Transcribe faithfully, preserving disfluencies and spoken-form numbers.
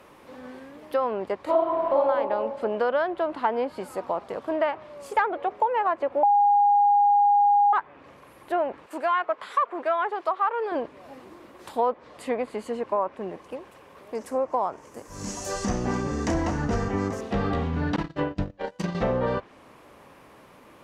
좀 이제 투어나 이런 분들은 좀 다닐 수 있을 것 같아요. 근데 시장도 조금 해가지고 좀 구경할 거 다 구경하셔도 하루는 더 즐길 수 있으실 것 같은 느낌? 좋을 것 같아.